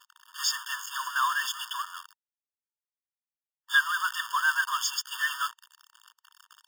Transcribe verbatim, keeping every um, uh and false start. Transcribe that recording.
He sentenció una hora, es mi turno. La nueva temporada consistirá en...